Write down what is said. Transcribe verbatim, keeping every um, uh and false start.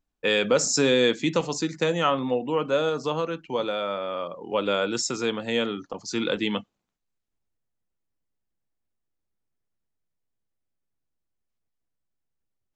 آه، بس آه، في تفاصيل تانية عن الموضوع ده ظهرت ولا ولا لسه زي ما هي التفاصيل القديمة؟